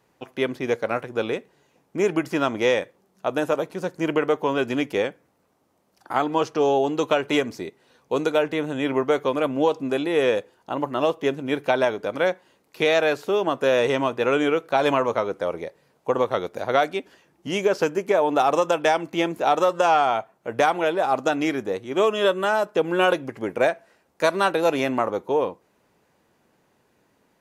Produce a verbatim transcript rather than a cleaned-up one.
T M C ಇದೆ ಕರ್ನಾಟಕದಲ್ಲಿ, ನೀರು ಬಿಡಿಸಿ ನಮಗೆ ಹದಿನೈದು ಸಾವಿರ ಕ್ಯೂಸೆಕ್ ನೀರು ಬಿಡಬೇಕು ಅಂದರೆ ದಿನಕ್ಕೆ ಆಲ್ಮೋಸ್ಟು ಒಂದು ಕಾಲು ಟಿ ಎಮ್ ಸಿ ಒಂದು ಕಾಲು ಟಿ ಎಮ್ ಸಿ ನೀರು ಬಿಡಬೇಕು ಅಂದರೆ ಮೂವತ್ತೊಂದಲ್ಲಿ ಆಲ್ಮೋಸ್ಟ್ ನಲ್ವತ್ತು ಟಿ ಎಮ್ ಸಿ ನೀರು ಖಾಲಿ ಆಗುತ್ತೆ. ಅಂದರೆ ಕೆ ಆರ್ ಎಸ್ಸು ಮತ್ತು ಹೇಮಾವತಿ ಎರಡು ನೀರು ಖಾಲಿ ಮಾಡಬೇಕಾಗುತ್ತೆ, ಅವ್ರಿಗೆ ಕೊಡಬೇಕಾಗುತ್ತೆ. ಹಾಗಾಗಿ ಈಗ ಸದ್ಯಕ್ಕೆ ಒಂದು ಅರ್ಧದ ಡ್ಯಾಮ್ ಟಿ ಎಮ್ ಸಿ ಅರ್ಧದ ಡ್ಯಾಮ್ಗಳಲ್ಲಿ ಅರ್ಧ ನೀರಿದೆ. ಇರೋ ನೀರನ್ನು ತಮಿಳ್ನಾಡಿಗೆ ಬಿಟ್ಬಿಟ್ರೆ ಕರ್ನಾಟಕದವ್ರು ಏನು ಮಾಡಬೇಕು?